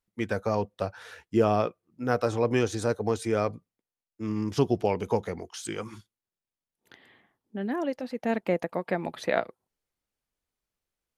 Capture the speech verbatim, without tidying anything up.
mitä kautta. Ja nämä taisi olla myös siis aikamoisia mm, sukupolvikokemuksia. No nämä oli tosi tärkeitä kokemuksia